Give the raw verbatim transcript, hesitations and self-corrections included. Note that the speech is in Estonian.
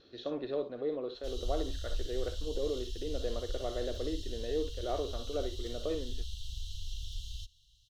siis ongi soodne võimalus sõeluda valimiskastide juures muude oluliste linnateemade kõrval välja poliitiline jõud, kelle arusaam tulevikulinna toimimisest